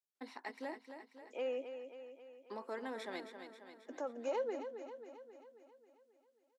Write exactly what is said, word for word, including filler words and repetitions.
الحق أكلة ايه؟ مكرونة بشاميل. طب جامد.